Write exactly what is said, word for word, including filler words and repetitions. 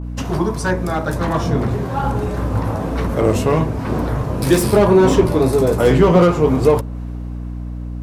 Буду писать на такой машинке. Хорошо. Без права на ошибку называется. А еще хорошо,